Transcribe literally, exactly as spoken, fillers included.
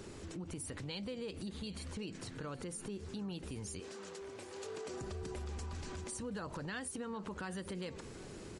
Utisak nedelje i hit tweet, protesti i mitinzi. Svuda oko nas imamo pokazatelje